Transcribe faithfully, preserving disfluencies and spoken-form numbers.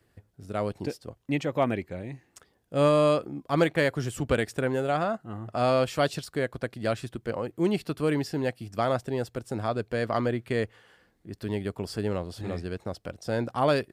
zdravotníctvo. To, niečo ako Amerika, je? Uh, Amerika je akože super extrémne drahá. Uh, Švajčiarsko je ako taký ďalší stupeň. U nich to tvorí, myslím, nejakých dvanásť až trinásť percent há dé pé. V Amerike je to niekde okolo sedemnásť, osemnásť, devätnásť percent. Ale